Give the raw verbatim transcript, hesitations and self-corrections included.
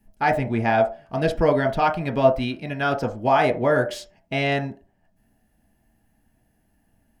I think we have, on this program, talking about the in and outs of why it works. And